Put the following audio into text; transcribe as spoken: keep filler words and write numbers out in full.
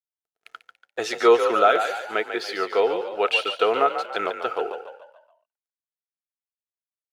As you go through life, make this your goal, watch the donut and not the hole.